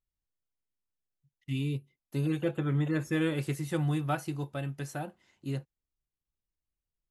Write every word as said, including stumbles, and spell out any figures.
Sí, te creo que te permite hacer ejercicios muy básicos para empezar y